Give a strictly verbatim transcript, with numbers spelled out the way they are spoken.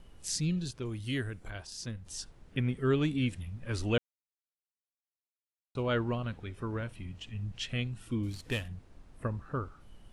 It seemed as though a year had passed since, in the early evening, as Larry so ironically for refuge in Chang Fu's den from her.